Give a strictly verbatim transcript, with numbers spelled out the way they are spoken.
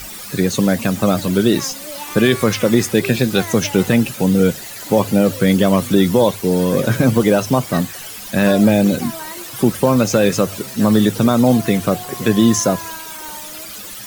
tre som jag kan ta med som bevis. För det är det första, visst det är kanske inte det första du tänker på när du vaknar upp i en gammal flygbas på, på gräsmattan. Eh, men fortfarande så är det så att man vill ju ta med någonting för att bevisa att